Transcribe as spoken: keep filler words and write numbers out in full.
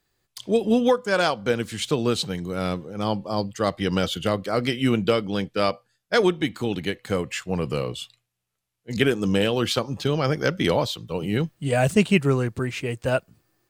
We'll, we'll work that out, Ben, if you're still listening, uh, and I'll I'll drop you a message. I'll I'll get you and Doug linked up. That would be cool to get Coach one of those and get it in the mail or something to him. I think that'd be awesome, don't you? Yeah, I think he'd really appreciate that.